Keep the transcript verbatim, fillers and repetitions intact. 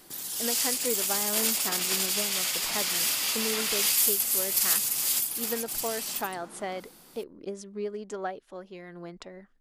In the country, the violin sounded in the whim of the peasant. The newly baked cakes were attacked. Even the poorest child said, "It is really delightful here in winter."